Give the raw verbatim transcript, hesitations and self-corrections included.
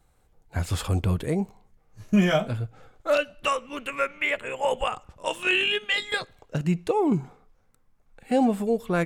Nou, het was gewoon doodeng. Ja. Echt, dan moeten we meer Europa. Of willen jullie minder? Echt die toon. Helemaal verongelijkt.